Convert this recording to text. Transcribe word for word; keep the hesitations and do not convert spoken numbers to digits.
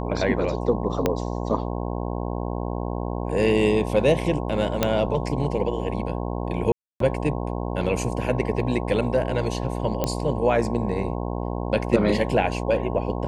خلاص حاجه بقت في الطب دلوقتي. خلاص. صح. آه، فداخل انا انا بطلب منه طلبات غريبه، اللي هو بكتب. انا لو شفت حد كاتب لي الكلام ده انا مش هفهم اصلا هو عايز مني ايه. بكتب تمام. بشكل عشوائي، بحط